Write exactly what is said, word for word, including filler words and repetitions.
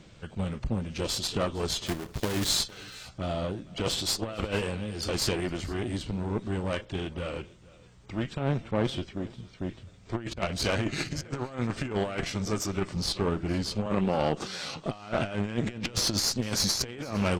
They're going to appoint Justice Douglas to replace uh, Justice Leavitt, and as I said, he was re he's been re reelected uh, three times, twice or three, three, three times. Yeah, he, he's been running a few elections. That's a different story, but he's won them all. Uh, and again, Justice Nancy State on my